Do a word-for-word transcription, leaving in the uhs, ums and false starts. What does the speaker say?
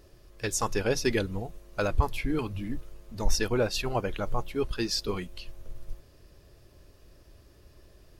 Elle s'intéresse également à la peinture du dans ses relations avec la peinture préhistorique.